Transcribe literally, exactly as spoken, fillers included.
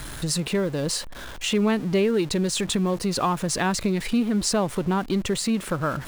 To secure this, she went daily to Mister Tumulty's office asking if he himself would not intercede for her.